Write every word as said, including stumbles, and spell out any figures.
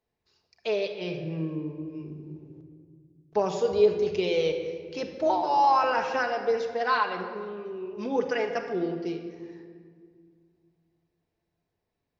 E, e mh, posso dirti che, che può lasciare ben sperare. Mh, Moore trenta punti.